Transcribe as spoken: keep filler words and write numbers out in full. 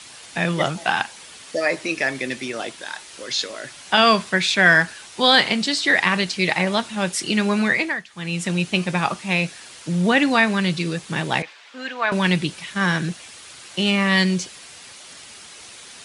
I love yeah. that. So I think I'm going to be like that for sure. Oh, for sure. Well, and just your attitude. I love how it's, you know, when we're in our twenties and we think about, okay, what do I want to do with my life? Who do I want to become? And